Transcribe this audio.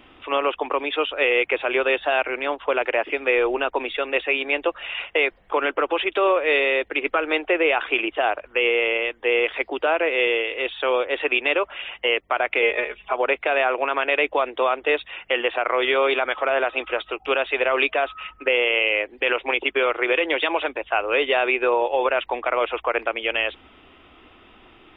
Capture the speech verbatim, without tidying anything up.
Uno de los compromisos eh, que salió de esa reunión fue la creación de una comisión de seguimiento eh, con el propósito eh, principalmente de agilizar, de, de ejecutar eh, eso, ese dinero eh, para que favorezca de alguna manera y cuanto antes el desarrollo y la mejora de las infraestructuras hidráulicas de, de los municipios ribereños. Ya hemos empezado, ¿eh? Ya ha habido obras con cargo de esos cuarenta millones